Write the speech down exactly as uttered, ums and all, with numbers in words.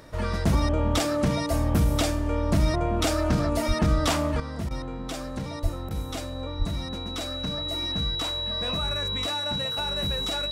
Vengo a respirar, a dejar de pensar.